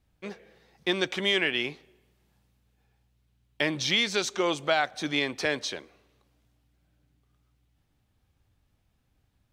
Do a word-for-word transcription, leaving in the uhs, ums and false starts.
in the community, and Jesus goes back to the intention.